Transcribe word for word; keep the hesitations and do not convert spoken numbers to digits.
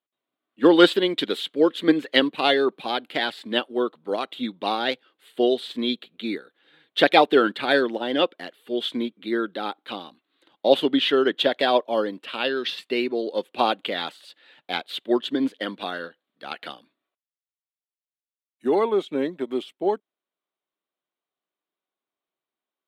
You're listening to the Sportsman's Empire Podcast Network, brought to you by Full Sneak Gear. Check out their entire lineup at full sneak gear dot com. Also be sure to check out our entire stable of podcasts at sportsmans empire dot com. You're listening to the Sport